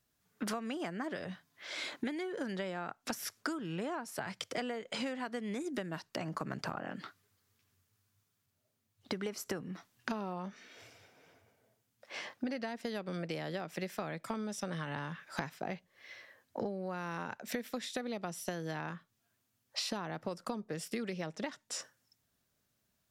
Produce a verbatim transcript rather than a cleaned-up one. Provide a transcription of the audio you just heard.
Vad menar du? Men nu undrar jag, vad skulle jag ha sagt? Eller hur hade ni bemött den kommentaren? Du blev stum. Ja. Men det är därför jag jobbar med det jag gör. För det förekommer såna här chefer. Och för det första vill jag bara säga, kära poddkompis, du gjorde helt rätt.